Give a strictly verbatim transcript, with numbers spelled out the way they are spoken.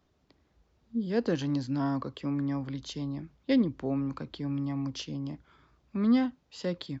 Я даже не знаю, какие у меня увлечения. Я не помню, какие у меня мучения. У меня всякие